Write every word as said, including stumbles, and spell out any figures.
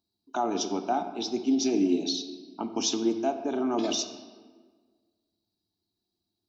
cal esgotar és de quinze dies, amb possibilitat de renovació.